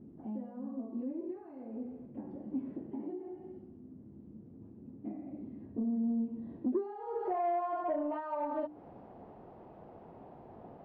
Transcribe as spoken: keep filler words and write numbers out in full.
So hope you enjoy. Gotcha. Alright. We broke up and now I'm just